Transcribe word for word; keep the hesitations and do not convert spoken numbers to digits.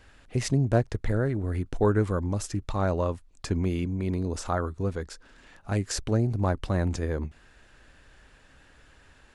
Hastening back to Perry, where he pored over a musty pile of, to me, meaningless hieroglyphics, I explained my plan to him.